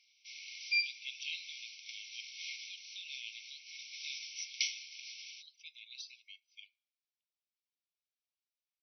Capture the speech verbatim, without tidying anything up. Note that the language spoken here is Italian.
Fedele servizio.